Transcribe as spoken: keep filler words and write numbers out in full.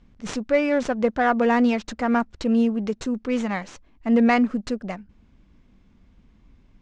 The superiors of the Parabolani are to come up to me with the two prisoners and the men who took them.